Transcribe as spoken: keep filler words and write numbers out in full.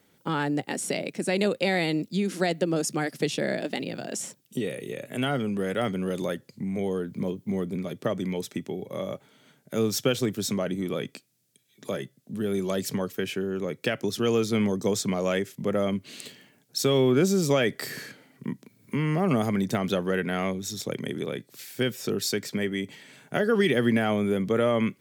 on the essay? Because I know, Aaron, you've read the most Mark Fisher of any of us. Yeah, yeah. And I haven't read, I haven't read like more, mo- more than like probably most people, uh, especially for somebody who like, like really likes Mark Fisher, like Capitalist Realism or Ghost of My Life. But um, so this is like, mm, I don't know how many times I've read it now. This is like maybe like fifth or sixth, maybe. I could read it every now and then, but um,